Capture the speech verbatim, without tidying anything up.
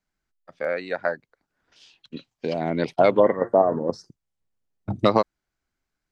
في اي حاجه. يعني الحياه بره صعبه اصلا.